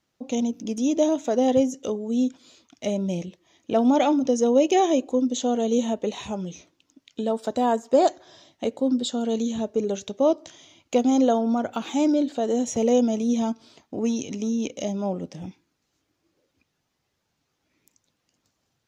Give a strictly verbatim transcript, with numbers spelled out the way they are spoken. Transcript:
وكانت جديدة فده رزق ومال. لو مرأة متزوجة هيكون بشارة ليها بالحمل. لو فتاة عزباء هيكون بشارة ليها بالارتباط. كمان لو مرأة حامل فده سلامة ليها ولمولودها.